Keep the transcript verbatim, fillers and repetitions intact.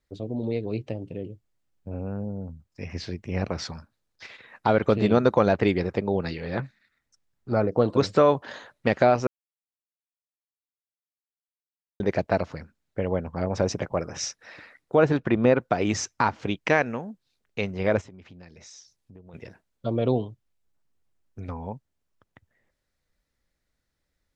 que son como muy egoístas entre ellos. Mm, eso sí, tienes razón. A ver, Sí, continuando con la trivia, te tengo una yo, ¿ya? dale, cuéntame. Justo me acabas de Qatar fue, pero bueno, vamos a ver si te acuerdas. ¿Cuál es el primer país africano en llegar a semifinales de un mundial? Camerún. No,